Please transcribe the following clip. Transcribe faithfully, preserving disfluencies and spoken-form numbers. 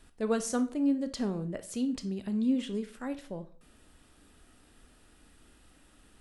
There was something in the tone that seemed to me unusually frightful.